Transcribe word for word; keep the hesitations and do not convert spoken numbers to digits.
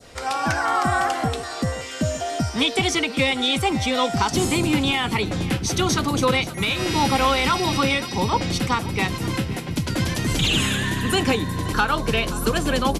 日テレシェネックにせんきゅうの歌手デビューにあたり、視聴者投票でメインボーカルを選ぼうというこの企画。前回カラオケでそれぞれの